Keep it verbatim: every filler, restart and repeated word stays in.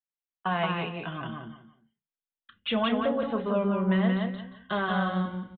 I um, joined the whistleblower movement. Um,